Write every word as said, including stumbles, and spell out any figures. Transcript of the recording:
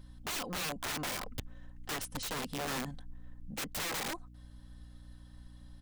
"What won't come out?" asked the Shaggy Man. "The tail?"